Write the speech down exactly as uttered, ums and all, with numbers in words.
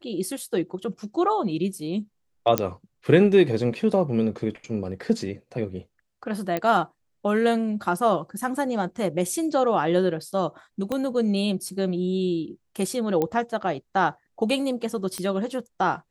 생각이 있을 수도 있고 좀 부끄러운 일이지. 맞아. 브랜드 계정 키우다 보면은 그게 좀 많이 크지, 타격이. 그래서 내가 얼른 가서 그 상사님한테 메신저로 알려드렸어. 누구누구님 지금 이 게시물에 오탈자가 있다. 고객님께서도 지적을 해줬다.